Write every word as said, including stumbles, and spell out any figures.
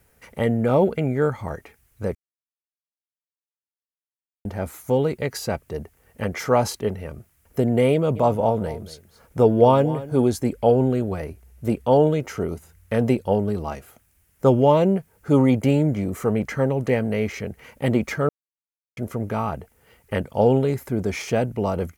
and know in your heart that you have fully accepted and trust in Him, the name above all names, the one who is the only way, the only truth, and the only life, the one who redeemed you from eternal damnation and eternal from God, and only through the shed blood of